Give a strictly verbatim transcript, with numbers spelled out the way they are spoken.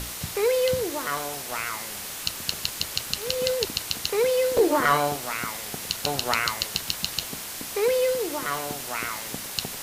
Wow, wow, wow.